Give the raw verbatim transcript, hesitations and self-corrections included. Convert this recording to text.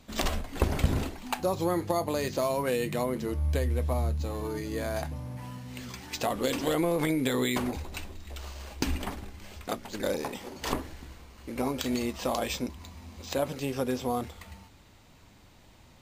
doesn't run properly, so we're going to take it apart. So yeah, we start with removing the wheel. That's good. You're going to need size seventy for this one.